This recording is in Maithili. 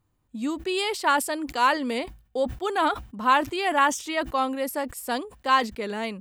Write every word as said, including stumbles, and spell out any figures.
यूपीए शासनकालमे ओ पुनः भारतीय राष्ट्रीय कांग्रेसक सङ्ग काज कयलनि।